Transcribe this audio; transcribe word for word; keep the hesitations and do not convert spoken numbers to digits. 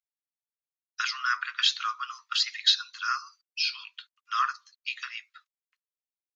És un arbre que es troba en el Pacífic central, sud, nord i Carib.